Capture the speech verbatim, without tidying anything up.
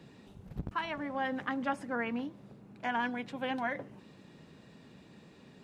Hi everyone, I'm Jessica Ramey. And I'm Rachel Van Wert.